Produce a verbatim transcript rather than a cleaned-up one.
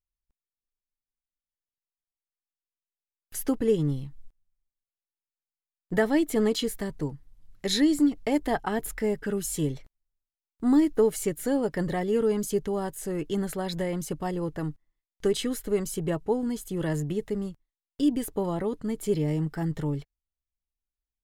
Вступление. Давайте на чистоту. Жизнь — это адская карусель. Мы то всецело контролируем ситуацию и наслаждаемся полетом, то чувствуем себя полностью разбитыми и бесповоротно теряем контроль.